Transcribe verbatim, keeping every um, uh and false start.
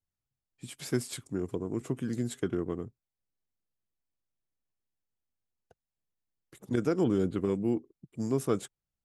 Hiçbir ses çıkmıyor falan. O çok ilginç geliyor bana. Peki neden oluyor acaba? Bu bunu nasıl açık?